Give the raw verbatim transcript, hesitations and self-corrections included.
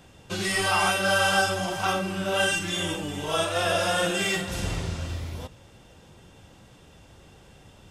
صل على محمد وآله